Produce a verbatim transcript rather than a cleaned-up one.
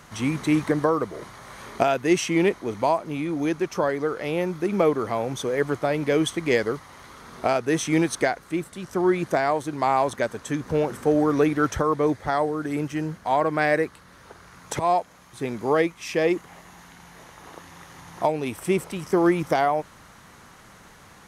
G T convertible. Uh, this unit was bought new with the trailer and the motorhome, so everything goes together. Uh, this unit's got fifty-three thousand miles, got the two point four liter turbo powered engine, automatic. Top is in great shape. Only fifty-three thousand.